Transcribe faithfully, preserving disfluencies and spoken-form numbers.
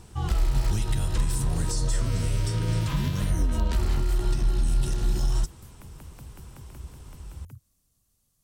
Wake up before it's too late. Where did we get lost?